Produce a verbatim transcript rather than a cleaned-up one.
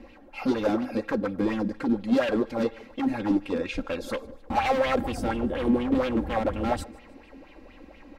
xilligan wixii ka dambeeyay dekadu diyaar u tahay in habeenkii ay shaqeyso. Waxaa arkaysaa in ay muhiim u tahay